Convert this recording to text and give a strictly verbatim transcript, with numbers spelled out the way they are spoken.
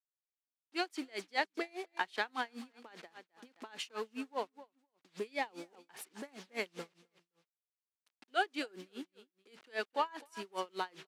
Bí ó tilẹ̀ jẹ́ pé àṣà máa ń yí padà nípa aṣọ wíwọ̀, ìgbéyàwó àti bẹ́ẹ̀ bẹ́ẹ̀ lọ. Lóde òní, ètò ẹ̀kọ́ àti ìwà ọ̀làjú